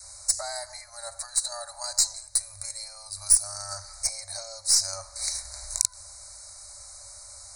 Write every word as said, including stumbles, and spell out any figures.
inspired me when I first started watching YouTube videos was uh, Ed Hubs, so